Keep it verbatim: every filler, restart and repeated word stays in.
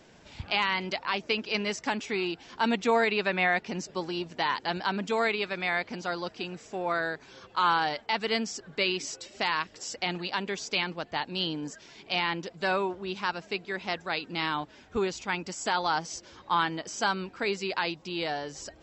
And I think in this country, a majority of Americans believe that. Um, a majority of Americans are looking for uh, evidence-based facts, and we understand what that means. And though we have a figurehead right now who is trying to sell us on some crazy ideas,